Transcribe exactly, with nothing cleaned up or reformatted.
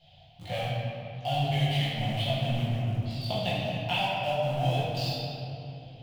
Okay? I'm going to treat them for something, something out of the woods.